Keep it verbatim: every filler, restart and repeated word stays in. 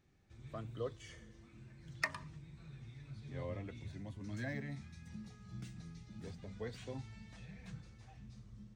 fan clutch. Y ahora le pusimos uno de aire. Ya está puesto.